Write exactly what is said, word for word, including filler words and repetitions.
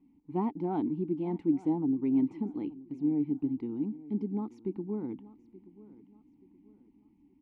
That done, he began to examine the ring intently, as Mary had been doing, and did not speak a word.